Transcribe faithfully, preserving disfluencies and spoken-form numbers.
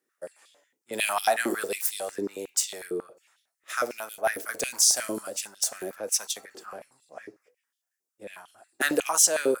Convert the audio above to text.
You know, I don't really feel the need to have another life. I've done so much in this one. I've had such a good time. Like, you know, and also